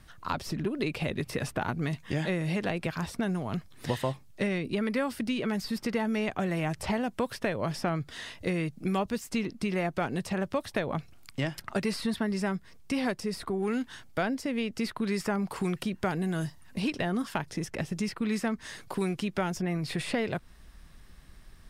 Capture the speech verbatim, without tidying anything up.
Absolut ikke have det til at starte med. Ja. Øh, heller ikke i resten af Norden. Hvorfor? Øh, jamen det var fordi, at man synes det der med at lære tal og bogstaver, som øh, mobbestil, de lærer børnene tal og bogstaver. Ja. Og det synes man ligesom, det hører til skolen. Børne-tv, de skulle ligesom kunne give børnene noget helt andet faktisk. Altså de skulle ligesom kunne give børn sådan en social og